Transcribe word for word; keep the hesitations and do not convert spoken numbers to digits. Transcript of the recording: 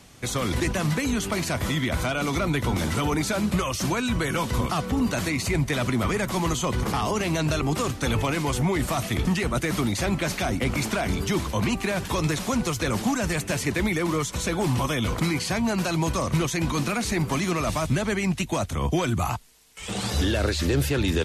Sol, de tan bellos paisajes, y viajar a lo grande con el nuevo Nissan nos vuelve locos. Apúntate y siente la primavera como nosotros. Ahora en Andalmotor te lo ponemos muy fácil. Llévate tu Nissan Qashqai, X-Trail, Juke o Micra con descuentos de locura de hasta siete mil euros según modelo. Nissan Andalmotor. Nos encontrarás en Polígono La Paz, nave veinticuatro, Huelva. La residencia líder